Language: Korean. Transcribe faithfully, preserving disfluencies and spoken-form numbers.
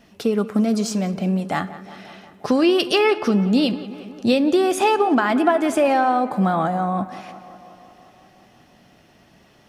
기로 보내주시면 됩니다. 구이일구 님, 옌디 새해 복 많이 받으세요. 고마워요.